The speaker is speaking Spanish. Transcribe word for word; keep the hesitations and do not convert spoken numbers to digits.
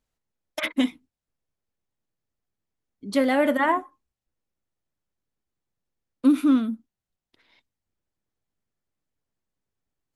Yo la verdad, ujú,